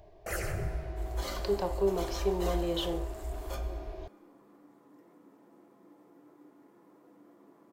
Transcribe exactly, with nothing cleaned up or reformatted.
Кто такой Максим Малежин?